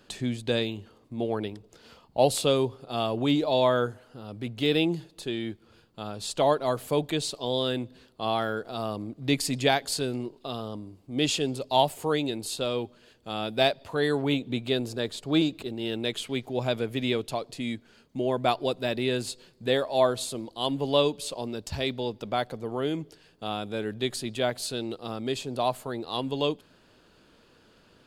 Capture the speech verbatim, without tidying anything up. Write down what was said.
Tuesday morning. Also, uh, we are uh, beginning to uh, start our focus on our um, Dixie Jackson um, missions offering, and so uh, that prayer week begins next week, and then next week we'll have a video talk to you more about what that is. There are some envelopes on the table at the back of the room uh, that are Dixie Jackson uh, missions offering envelopes.